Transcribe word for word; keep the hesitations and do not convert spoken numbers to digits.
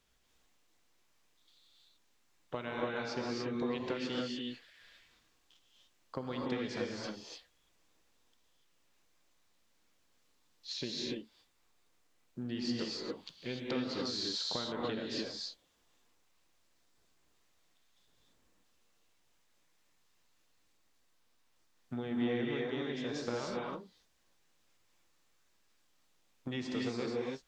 para hacerlo un poquito así como interesante. Sí, sí. Listo. Entonces, cuando quieras. Muy bien, muy bien, ya está. Listo, ¿sabes?